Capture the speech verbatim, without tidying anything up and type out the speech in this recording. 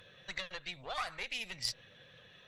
going to be one, maybe even